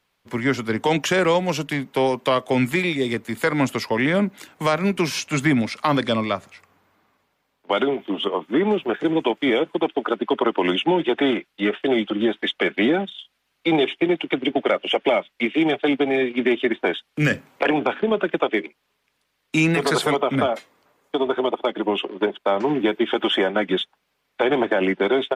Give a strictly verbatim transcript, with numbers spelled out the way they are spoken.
Υπουργείο Εσωτερικών. Ξέρω όμως ότι το, τα κονδύλια για τη θέρμανση των σχολείων βαρύνουν τους, τους Δήμους, αν δεν κάνω λάθος. Βαρύνουν τους Δήμους με χρήματα τα οποία έρχονται από τον κρατικό προϋπολογισμό, γιατί η ευθύνη λειτουργίας της παιδείας είναι ευθύνη του κεντρικού κράτους. Απλά οι Δήμοι, αν θέλετε, είναι οι διαχειριστές. Ναι. Παίρνουν τα χρήματα και τα δίνουν. Είναι εξασφαλισμένο. Και όταν τα χρήματα αυτά ακριβώς δεν φτάνουν, γιατί φέτος οι ανάγκες θα είναι μεγαλύτερες,